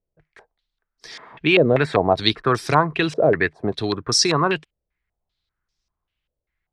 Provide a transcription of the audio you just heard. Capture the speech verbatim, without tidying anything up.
Vi enades om att Viktor Frankls arbetsmetod på senare